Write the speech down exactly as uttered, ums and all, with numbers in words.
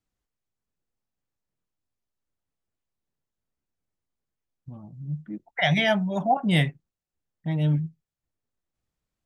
Ờ, có vẻ nghe hot nhỉ. Anh em